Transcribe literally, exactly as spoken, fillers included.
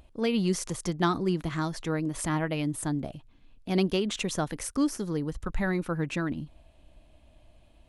Lady Eustace did not leave the house during the Saturday and Sunday, and engaged herself exclusively with preparing for her journey.